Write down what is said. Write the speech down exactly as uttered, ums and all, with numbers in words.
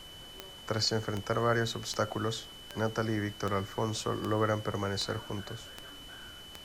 Tras enfrentar varios obstáculos, Natalie y Víctor Alfonso logran permanecer juntos.